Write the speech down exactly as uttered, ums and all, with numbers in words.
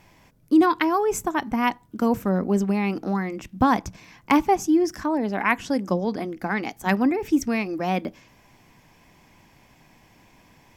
You know, I always thought that gopher was wearing orange, but F S U's colors are actually gold and garnet. So I wonder if he's wearing red.